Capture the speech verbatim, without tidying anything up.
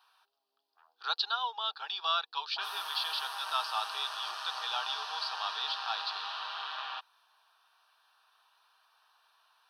રચનાઓમાં ઘણીવાર કૌશલ્ય વિશેષજ્ઞતા સાથે નિયુક્ત ખેલાડીઓનો સમાવેશ થાય છે.